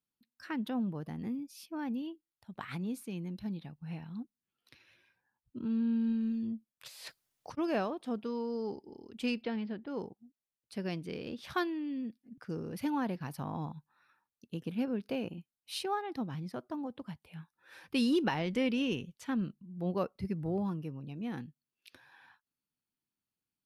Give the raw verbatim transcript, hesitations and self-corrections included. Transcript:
칸종보다는 시완이 더 많이 쓰이는 편이라고 해요. 음 그러게요. 저도 제 입장에서도 제가 인제 현 그 생활에 가서 얘기를 해 볼 때 시완을 더 많이 썼던 것도 같아요. 근데 이 말들이 참 뭐가 되게 모호한 게 뭐냐면